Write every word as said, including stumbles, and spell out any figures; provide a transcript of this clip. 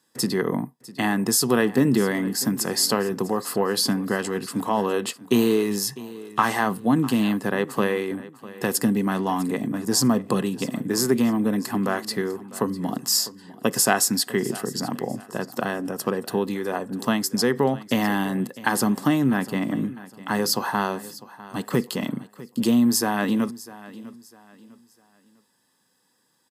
to do, and this is what I've been doing since I started the workforce and graduated from college, is I have one game that I play that's going to be my long game. Like, this is my buddy game. This is the game I'm going to come back to for months. Like Assassin's Creed, for example. That I, that's what I've told you that I've been playing since April. And as I'm playing that game, I also have my quick game. Games that, you know...